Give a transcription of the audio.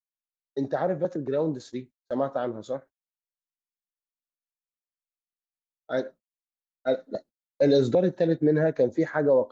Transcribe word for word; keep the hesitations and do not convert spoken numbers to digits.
أنت عارف باتل جراوند ثري سمعت عنها صح؟ أ أ لأ، الإصدار التالت منها كان في حاجة واق